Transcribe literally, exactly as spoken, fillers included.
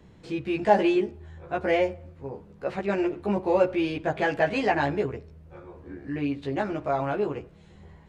Si pi cadril, après, facciamo come co, e pi perché al cadril non ha a veure. Lui sognava non parla a veure.